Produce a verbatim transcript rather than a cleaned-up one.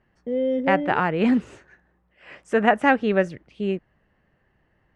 mm-hmm. at the audience. So that's how he was. He